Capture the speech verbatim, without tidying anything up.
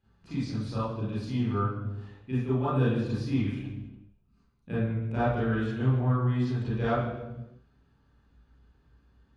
sees himself the deceiver, is the one that is deceived, and that there is no more reason to doubt